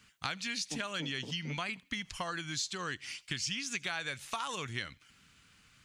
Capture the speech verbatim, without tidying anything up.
I'm just telling you, he might be part of the story because he's the guy that followed him.